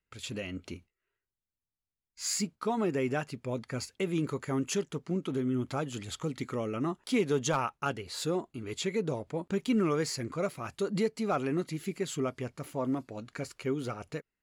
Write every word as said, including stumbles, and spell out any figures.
precedenti. Siccome dai dati podcast evinco che a un certo punto del minutaggio gli ascolti crollano, chiedo già adesso, invece che dopo, per chi non lo avesse ancora fatto, di attivare le notifiche sulla piattaforma podcast che usate,